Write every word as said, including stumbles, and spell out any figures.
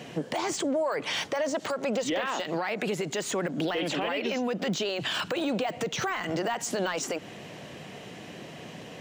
best word. That is a perfect description, yeah. right? Because it just sort of blends right in with the jean, but you get the trend. That's the nice thing.